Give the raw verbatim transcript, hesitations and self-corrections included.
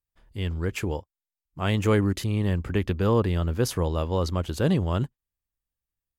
in ritual. I enjoy routine and predictability on a visceral level as much as anyone,